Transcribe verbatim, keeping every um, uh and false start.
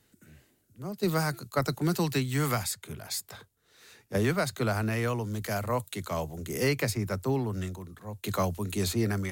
me oltiin vähän, kato, kun me tultiin Jyväskylästä. Ja Jyväskylähän ei ollut mikään rokkikaupunki, eikä siitä tullut niin kuin rokkikaupunkia siinä